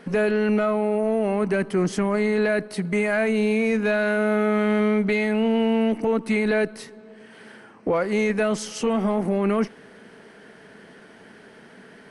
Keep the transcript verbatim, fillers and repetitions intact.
إذا الموءودة سئلت بأي ذنب قتلت وإذا الصحف نشرت